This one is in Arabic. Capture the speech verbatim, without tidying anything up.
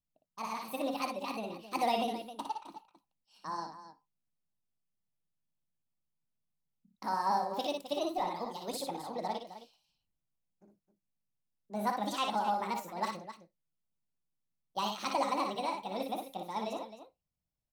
انا انا حسيت ان في حد في حد من حد قريب مني. اه اه اه وفكره فكره ان انت تبقى مرعوب، يعني وشه كان مرعوب لدرجه. بالظبط، مفيش حاجه، هو هو مع نفسه، هو لوحده. يعني حتى اللي عملها قبل كده كان ويل سميث، كان في ايام ليجند.